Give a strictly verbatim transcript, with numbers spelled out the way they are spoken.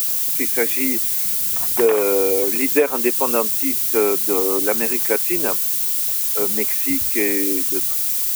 qu'il s'agit de leaders indépendantistes de l'Amérique latine, euh, Mexique et de